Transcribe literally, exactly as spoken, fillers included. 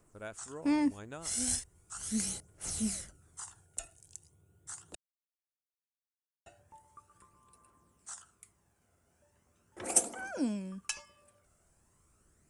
But after all, mm. why not? Hmm.